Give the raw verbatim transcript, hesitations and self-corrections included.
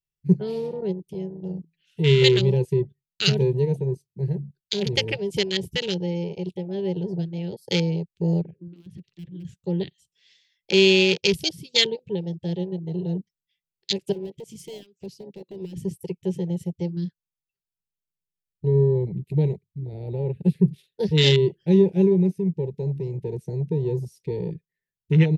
Oh, entiendo. Y Bueno, mira, si si ahor te llegas a des ajá, dime, ahorita que dime. mencionaste lo del tema de los baneos, eh, por no aceptar las colas, eh, eso sí ya lo implementaron en el LOL. Actualmente sí se han puesto un poco más estrictos en ese tema. Mm, bueno, a la hora. Eh, hay algo más importante e interesante, y es que, digamos